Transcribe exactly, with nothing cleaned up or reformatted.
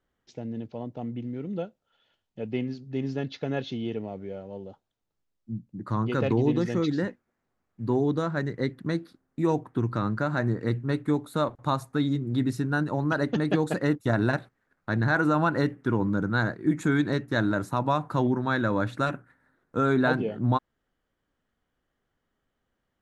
beslendiğini falan tam bilmiyorum da. Ya deniz denizden çıkan her şeyi yerim abi ya valla. Kanka Yeter ki doğuda denizden çıksın. şöyle, doğuda hani ekmek yoktur kanka. Hani ekmek yoksa pasta yiyin gibisinden, onlar ekmek yoksa et yerler. Hani her zaman ettir onların ha. Üç öğün et yerler. Sabah kavurmayla başlar. Hadi Öğlen ya.